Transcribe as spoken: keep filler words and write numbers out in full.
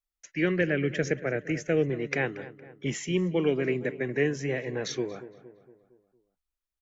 Bastión de la lucha separatista dominicana y símbolo de la independencia en Azua.